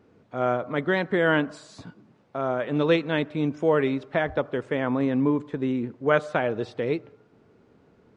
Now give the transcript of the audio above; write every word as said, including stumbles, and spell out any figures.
Uh, my grandparents, uh, in the late nineteen forties, packed up their family and moved to the west side of the state.